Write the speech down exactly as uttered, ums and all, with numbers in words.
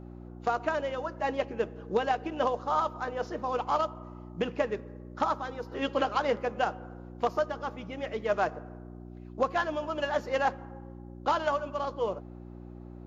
فكان يود أن يكذب، ولكنه خاف أن يصفه العرب بالكذب، خاف أن يطلق عليه الكذاب، فصدق في جميع إجاباته. وكان من ضمن الأسئلة قال له الإمبراطور: